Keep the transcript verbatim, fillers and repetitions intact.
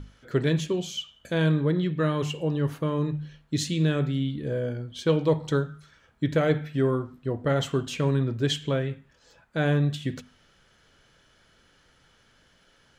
credentials. And when you browse on your phone, you see now the uh, Cell Doctor. You type your, your password shown in the display and you